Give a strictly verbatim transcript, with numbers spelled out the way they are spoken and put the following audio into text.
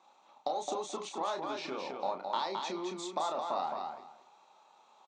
Also subscribe to the show on iTunes, Spotify.